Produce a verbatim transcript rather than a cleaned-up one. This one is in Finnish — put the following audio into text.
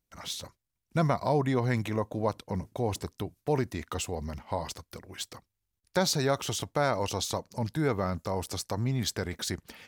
Nämä audiohenkilökuvat on koostettu Politiikka Suomen haastatteluista. Tässä jaksossa pääosassa on työväen taustasta ministeriksi